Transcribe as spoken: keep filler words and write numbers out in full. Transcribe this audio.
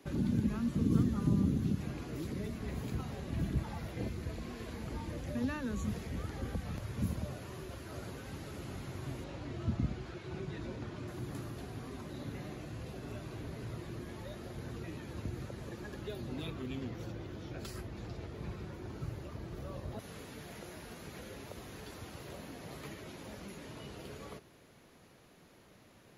Helal olsun. Bunlar dönemiyor.